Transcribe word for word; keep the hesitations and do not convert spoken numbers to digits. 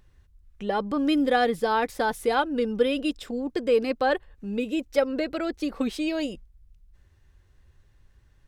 Club Mahindra resorts आसेआ मिंबरें गी छूट देने पर मिगी चंभे भरोची खुशी होई।